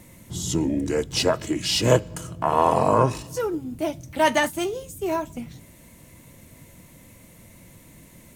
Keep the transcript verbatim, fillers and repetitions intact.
Sundet csak isek, ah? Sundet gradaseisiorder.